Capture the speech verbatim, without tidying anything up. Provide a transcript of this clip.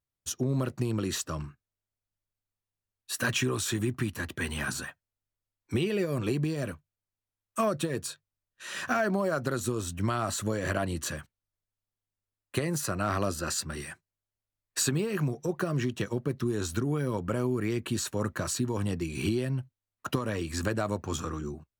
s úmrtným listom. Stačilo si vypýtať peniaze. Milión libier? Otec, aj moja drzosť má svoje hranice. Ken sa nahlas zasmeje. Smiech mu okamžite opetuje z druhého brehu rieky svorka sivohnedých hien, ktoré ich zvedavo pozorujú.